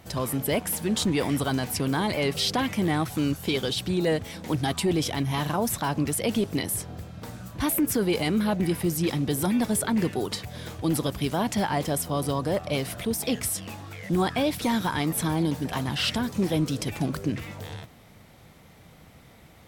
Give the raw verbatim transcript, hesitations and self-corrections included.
zweitausendsechs wünschen wir unserer Nationalelf starke Nerven, faire Spiele und natürlich ein herausragendes Ergebnis. Passend zur W M haben wir für Sie ein besonderes Angebot. Unsere private Altersvorsorge elf plus X. Nur elf Jahre einzahlen und mit einer starken Rendite punkten.